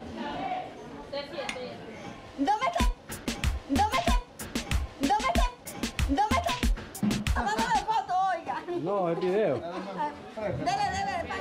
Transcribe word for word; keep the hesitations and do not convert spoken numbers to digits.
Dove sei? Dove sei? Dove sei? Dove sei? Mándame foto, oiga. No, es video. Dele, dele.